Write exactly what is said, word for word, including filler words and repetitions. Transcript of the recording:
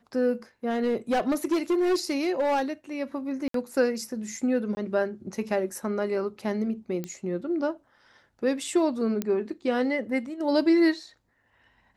Yaptık. Yani yapması gereken her şeyi o aletle yapabildi. Yoksa işte düşünüyordum hani ben tekerlekli sandalye alıp kendim itmeyi düşünüyordum da böyle bir şey olduğunu gördük. Yani dediğin olabilir.